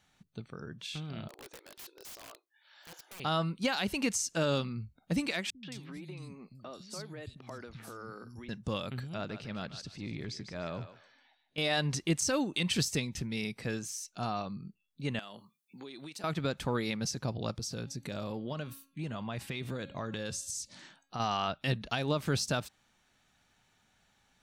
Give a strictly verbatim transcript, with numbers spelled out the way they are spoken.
The Verge, mm. uh, where they mention this song. That's great. Um, yeah, I think it's. Um, I think actually reading. Uh, so I read part of her recent book mm-hmm. uh, that came out just a few years ago, and it's so interesting to me because, um, you know, we we talked about Tori Amos a couple episodes ago. One of you know my favorite artists, uh, and I love her stuff.